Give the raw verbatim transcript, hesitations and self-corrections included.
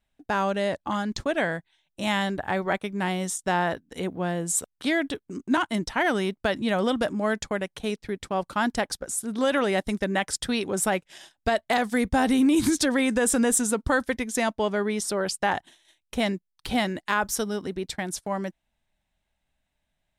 about it on Twitter. And I recognized that it was geared not entirely, but, you know, a little bit more toward a K through twelve context. But literally, I think the next tweet was like, but everybody needs to read this. And this is a perfect example of a resource that can can absolutely be transformative.